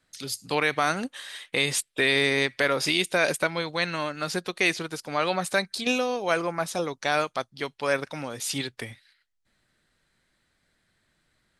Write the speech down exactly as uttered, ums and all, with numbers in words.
los Doraemon, este, pero sí, está, está muy bueno. No sé tú qué disfrutes, como algo más tranquilo o algo más alocado para yo poder como decirte.